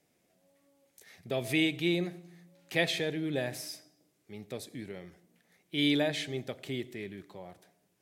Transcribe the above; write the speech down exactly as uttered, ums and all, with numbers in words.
De a végén keserű lesz, mint az üröm, éles, mint a kétélű kard.